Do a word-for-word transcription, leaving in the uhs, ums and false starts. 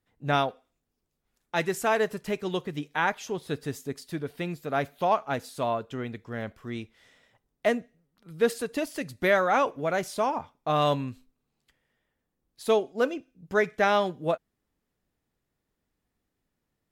Now, I decided to take a look at the actual statistics to the things that I thought I saw during the Grand Prix, and the statistics bear out what I saw. Um, so let me break down what